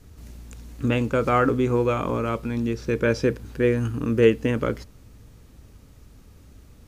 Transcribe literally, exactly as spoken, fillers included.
bank का card भी होगा और आपने जिससे पैसे पे भेजते हैं पाकिस्तान